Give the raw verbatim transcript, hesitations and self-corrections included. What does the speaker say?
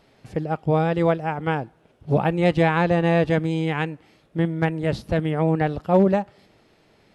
في الأقوال والأعمال، وأن يجعلنا جميعا ممن يستمعون القول